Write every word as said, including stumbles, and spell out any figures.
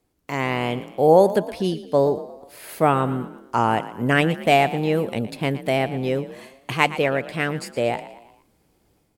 and all the people from uh, ninth Avenue and tenth Avenue had their accounts there.